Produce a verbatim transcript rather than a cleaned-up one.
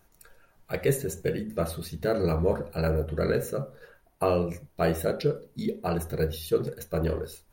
Aquest esperit va suscitar l'amor a la naturalesa, al paisatge i a les tradicions espanyoles.